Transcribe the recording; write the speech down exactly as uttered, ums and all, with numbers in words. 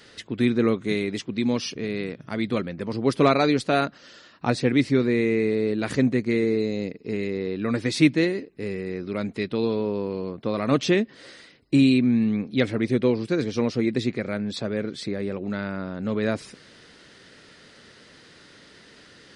discutir de lo que discutimos eh, habitualmente. Por supuesto, la radio está al servicio de la gente que eh, lo necesite eh, durante todo toda la noche. Y, y al servicio de todos ustedes, que son los oyentes y querrán saber si hay alguna novedad